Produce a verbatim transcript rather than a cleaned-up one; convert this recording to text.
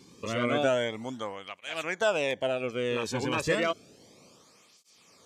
Prueba bonita del mundo. La prueba bonita de, para los de San Sebastián. Sería...